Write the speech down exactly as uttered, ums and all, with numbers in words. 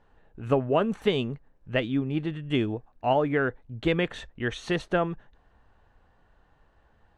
the one thing that you needed to do, all your gimmicks, your system,